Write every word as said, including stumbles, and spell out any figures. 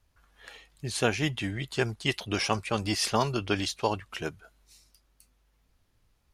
Il s'agit du huitième titre de champion d'Islande de l'histoire du club.